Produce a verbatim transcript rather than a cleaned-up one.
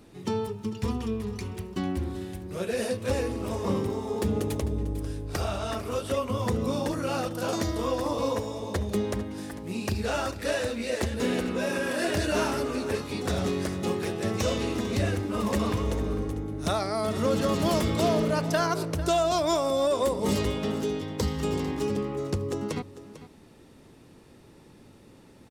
Arroyo no corra tanto.